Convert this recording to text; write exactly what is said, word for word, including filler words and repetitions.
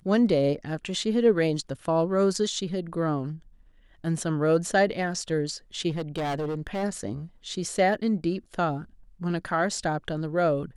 One day, after she had arranged the fall roses she had grown, and some roadside asters she had gathered in passing, she sat in deep thought when a car stopped on the road,